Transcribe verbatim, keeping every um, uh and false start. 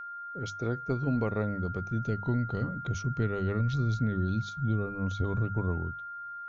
Es tracta d'un barranc de petita conca que supera grans desnivells durant el seu recorregut.